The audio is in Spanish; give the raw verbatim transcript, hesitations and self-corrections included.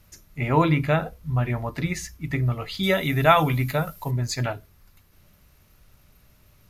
Eólica, mareomotriz y tecnología hidráulica convencional.